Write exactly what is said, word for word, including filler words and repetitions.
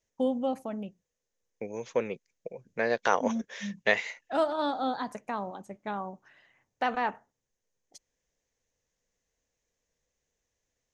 ฮูเวอร์โฟนิกโอ้โฟนิกโอ้น่าจะเก่า อืม นะ เออเออเอออาจจะเก่าอาจจะเก่าแต่แบบ